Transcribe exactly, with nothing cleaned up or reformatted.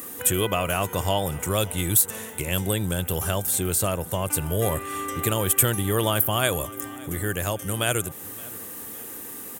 two about alcohol and drug use, gambling, mental health, suicidal thoughts, and more, you can always turn to Your Life Iowa. We're here to help no matter the